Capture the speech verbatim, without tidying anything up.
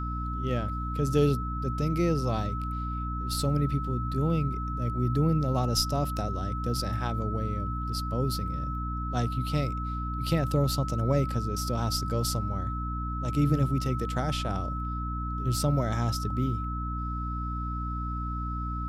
Yeah, because there's the thing is like there's so many people doing like we're doing a lot of stuff that like doesn't have a way of disposing it. Like you can't you can't throw something away because it still has to go somewhere. Like even if we take the trash out, there's somewhere it has to be.